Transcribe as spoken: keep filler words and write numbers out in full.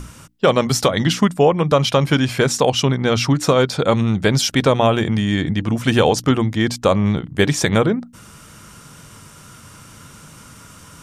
Ja, und dann bist du eingeschult worden und dann stand für dich fest, auch schon in der Schulzeit, ähm, wenn es später mal in die, in die berufliche Ausbildung geht, dann werde ich Sängerin?